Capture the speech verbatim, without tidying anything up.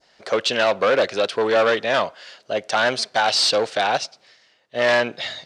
coaching in Alberta, because that's where we are right now. Like, times pass so fast. And